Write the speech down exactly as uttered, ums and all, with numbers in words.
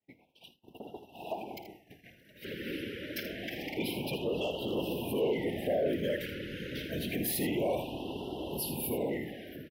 This particular episode of Vogue and Friday Nick, as you can see, uh, this is Vogue.